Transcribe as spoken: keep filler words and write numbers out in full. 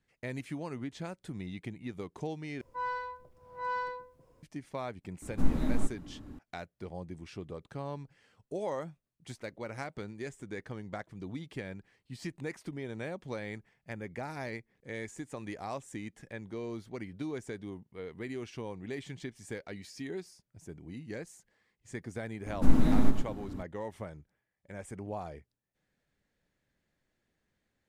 And if you want to reach out to me, you can either call me at fifty-five, you can send me a message at the rendezvous show dot com, or just like what happened yesterday coming back from the weekend, you sit next to me in an airplane and a guy uh, sits on the aisle seat and goes, what do you do? I said, I do a radio show on relationships. He said, are you serious? I said, oui, yes. He said, because I need help. I'm in trouble with my girlfriend. And I said, why?